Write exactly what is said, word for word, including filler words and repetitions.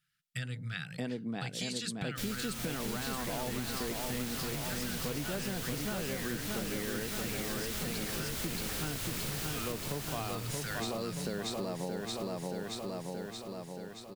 enigmatic. Enigmatic. Like he's, enigmatic. Just, been he's just been around all these great things, but he doesn't, he's not at every premiere. He keeps kind of low profile. Low thirst level. Low thirst level.